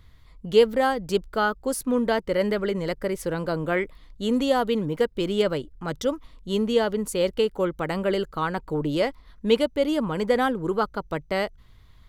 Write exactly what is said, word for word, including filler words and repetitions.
கெவ்ரா, டிப்கா, குஸ்முண்டா திறந்தவெளி நிலக்கரி சுரங்கங்கள் இந்தியாவின் மிகப்பெரியவை மற்றும் இந்தியாவின் செயற்கைக்கோள் படங்களில் காணக்கூடிய மிகப்பெரிய மனிதனால் உருவாக்கப்பட்ட